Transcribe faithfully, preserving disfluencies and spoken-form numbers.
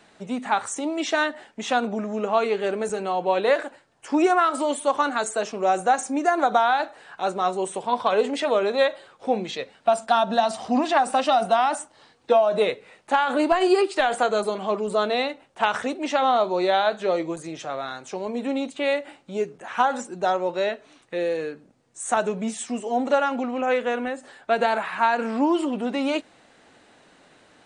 دی تقسیم میشن میشن گلبولهای قرمز نابالغ، توی مغز استخوان هستشون رو از دست میدن و بعد از مغز استخوان خارج میشه، وارد خون میشه. پس قبل از خروج هستش رو از دست داده. تقریبا یک درصد از آنها روزانه تخریب میشوند و باید جایگزین شوند. شما میدونید که هر در واقع صد و بیست روز عمر دارن گلبولهای قرمز و در هر روز حدود یک